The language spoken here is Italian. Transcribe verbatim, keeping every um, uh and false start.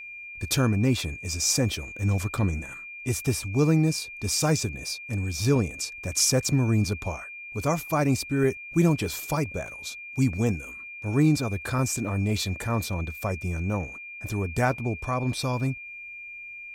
Determination is essential in overcoming them. It's this willingness, decisiveness, and resilience that sets Marines apart. With our fighting spirit, we don't just fight battles, we win them. Marines are the constant our nation counts on to fight the unknown. And through adaptable problem solving,